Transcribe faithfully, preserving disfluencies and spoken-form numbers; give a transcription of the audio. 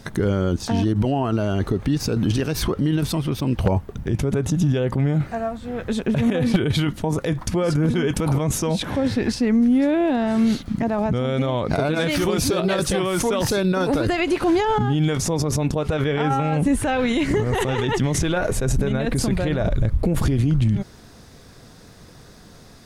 Euh, si ah. j'ai bon à la copie, ça, je dirais so- dix-neuf cent soixante-trois. Et toi, Tati, tu dirais combien? Alors, je, je, je, je, je pense aide-toi de, aide-toi de Vincent. Je crois que j'ai, j'ai mieux. Euh, alors, attendez. Non, non, ah, là, tu ressors. Note, tu ressors. Note. Vous avez dit combien? dix-neuf cent soixante-trois, t'avais raison. Ah, c'est ça, oui. Enfin, effectivement, c'est là, c'est à cette année que se crée la, la confrérie du.